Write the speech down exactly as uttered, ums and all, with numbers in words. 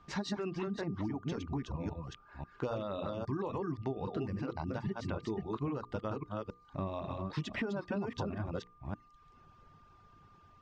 사실은 굉장히 모욕적인 거죠. 그러니까 물론 뭐 어떤 냄새가 난다 할지라도 그걸 갖다가 어, 굳이 표현할 필요는 없잖아요.